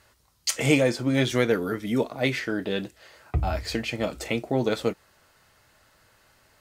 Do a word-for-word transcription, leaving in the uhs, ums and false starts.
Hey guys, hope you guys enjoyed that review. I sure did. Uh, consider checking out Tank World. That's what